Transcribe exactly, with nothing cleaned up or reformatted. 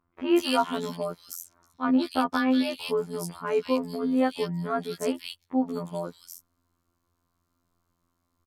स्थिर रहनुहोस् अनि तपाईले खोज्नु भएको मूल्यको नजिकै पुग्नुहोस्।